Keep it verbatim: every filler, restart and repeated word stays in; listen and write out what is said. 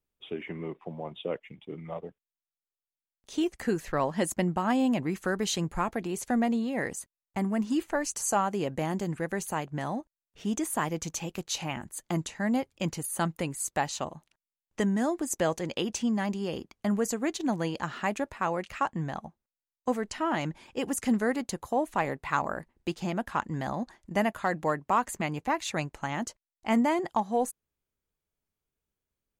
as you move from one section to another. Keith Cuthrell has been buying and refurbishing properties for many years, and when he first saw the abandoned Riverside Mill, he decided to take a chance and turn it into something special. The mill was built in eighteen ninety-eight and was originally a hydro-powered cotton mill. Over time, it was converted to coal-fired power, became a cotton mill, then a cardboard box manufacturing plant, and then a whole